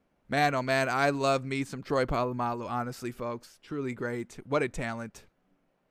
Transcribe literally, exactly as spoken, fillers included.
Man, oh man, I love me some Troy Polamalu, honestly, folks. Truly great. What a talent.